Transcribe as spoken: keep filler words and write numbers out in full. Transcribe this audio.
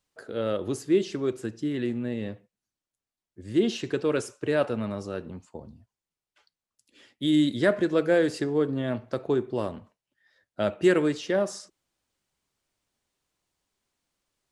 высвечиваются те или иные вещи, которые спрятаны на заднем фоне. И я предлагаю сегодня такой план. Первый час